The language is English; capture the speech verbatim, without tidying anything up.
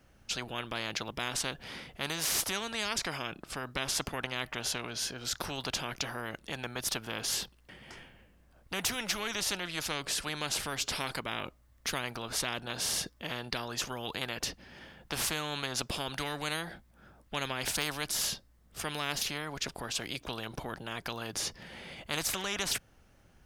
actually won by Angela Bassett, and is still in the Oscar hunt for Best Supporting Actress, so it was, it was cool to talk to her in the midst of this. Now, to enjoy this interview, folks, we must first talk about Triangle of Sadness and Dolly's role in it. The film is a Palme d'Or winner, one of my favorites from last year, which of course are equally important accolades, and it's the latest